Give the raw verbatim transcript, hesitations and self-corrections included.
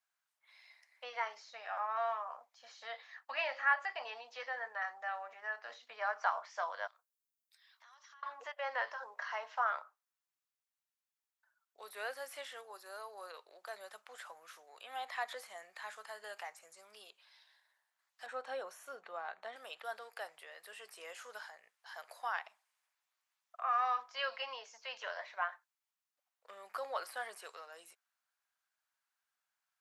可以来岁哦。其实我跟你说，他这个年龄阶段的男的，我觉得都是比较早熟的，然后他们这边的都很开放。我觉得他其实，我觉得我我感觉他不成熟，因为他之前他说他的感情经历，他说他有四段，但是每段都感觉就是结束的很很快。哦，只有跟你是最久的是吧？嗯，跟我的算是久的了已经。